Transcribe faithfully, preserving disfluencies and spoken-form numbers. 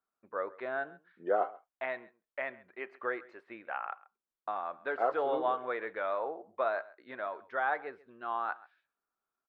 broken. Yeah. And and it's great to see that. Um, there's Absolutely. Still a long way to go, but, you know, drag is not